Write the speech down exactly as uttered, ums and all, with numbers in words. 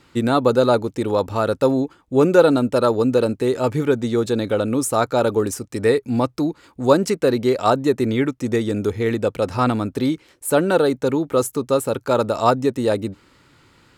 ದಿನ ಬದಲಾಗುತ್ತಿರುವ ಭಾರತವು ಒಂದರ ನಂತರ ಒಂದರಂತೆ ಅಭಿವೃದ್ಧಿ ಯೋಜನೆಗಳನ್ನು ಸಾಕಾರಗೊಳಿಸುತ್ತಿದೆ ಮತ್ತು ವಂಚಿತರಿಗೆ ಆದ್ಯತೆ ನೀಡುತ್ತಿದೆ ಎಂದು ಹೇಳಿದ ಪ್ರಧಾನಮಂತ್ರಿ, ಸಣ್ಣ ರೈತರು ಪ್ರಸ್ತುತ ಸರ್ಕಾರದ ಆದ್ಯತೆಯಾಗಿದ್ದು